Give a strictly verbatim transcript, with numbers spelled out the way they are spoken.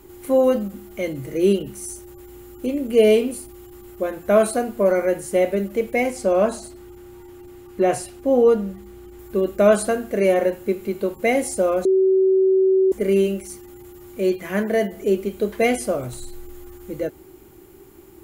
food and drinks. In games, one thousand four hundred seventy pesos plus food, two thousand three hundred fifty-two pesos, drinks, eight hundred eighty-two pesos with a